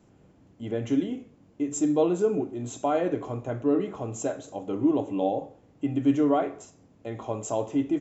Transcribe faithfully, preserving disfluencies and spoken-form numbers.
Eventually its symbolism would inspire the contemporary concepts of the rule of law, individual rights and consultative